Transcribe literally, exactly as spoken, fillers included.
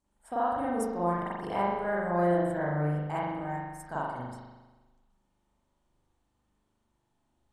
Faulkner was born at the Edinburgh Royal Infirmary, Edinburgh, Scotland.